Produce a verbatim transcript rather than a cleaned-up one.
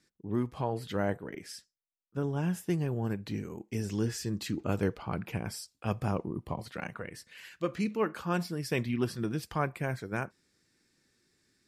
RuPaul's Drag Race. The last thing I want to do is listen to other podcasts about RuPaul's Drag Race. But people are constantly saying, do you listen to this podcast or that?